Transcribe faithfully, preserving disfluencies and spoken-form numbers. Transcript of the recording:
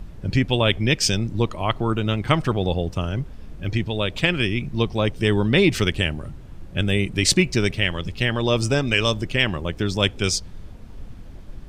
And people like Nixon look awkward and uncomfortable the whole time. And people like Kennedy look like they were made for the camera. And they, they speak to the camera. The camera loves them. They love the camera. Like there's like this